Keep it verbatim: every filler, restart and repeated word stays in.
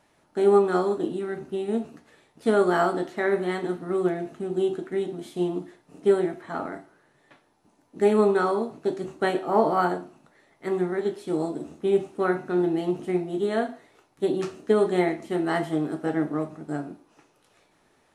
They will know that you refused to allow the caravan of rulers who lead the greed machine steal your power. They will know that despite all odds and the ridicule that spews forth from the mainstream media, yet you still dare to imagine a better world for them.